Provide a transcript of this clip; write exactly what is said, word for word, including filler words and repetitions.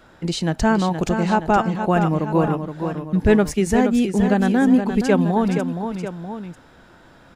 ishirini na tano kutoka hapa mkoani Morogoro. Mpendwa msikilizaji, ungana nami kupitia Morning